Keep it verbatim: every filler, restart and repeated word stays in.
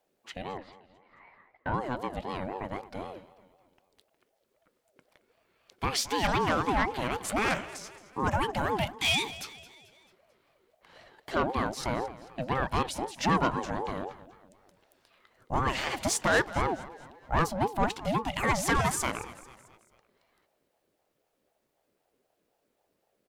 Check it out. Oh, how vividly I remember that day. They're stealing all the organic snacks. What are we going to eat? Calm down, Sam. In their absence, trouble has run down. Well, we have to stop them, or else we'll be forced to eat at the Arizona Center.